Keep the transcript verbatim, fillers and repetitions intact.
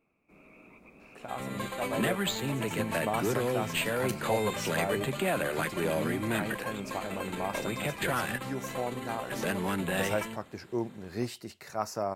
Never seemed to get that good old cherry cola flavor together like we all remembered it. But we kept trying. And then one day... Das heißt praktisch irgendein richtig krasser